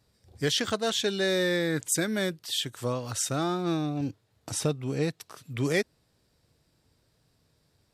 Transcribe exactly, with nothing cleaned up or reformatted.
יש שיר חדש של צמד שכבר עשה, עשה דואט, דואט